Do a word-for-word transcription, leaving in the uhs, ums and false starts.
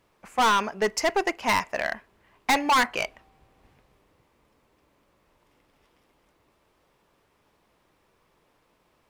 from the tip of the catheter and mark it.